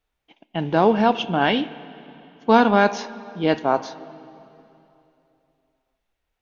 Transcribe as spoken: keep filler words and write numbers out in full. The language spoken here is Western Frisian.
En do helpst my: foarward, hearward.